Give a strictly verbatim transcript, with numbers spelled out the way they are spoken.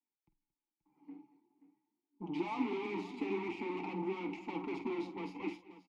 John Lewis television advert for Christmas was